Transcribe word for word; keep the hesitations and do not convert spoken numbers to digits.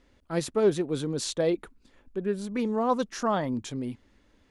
I suppose it was a mistake, but it has been rather trying to me.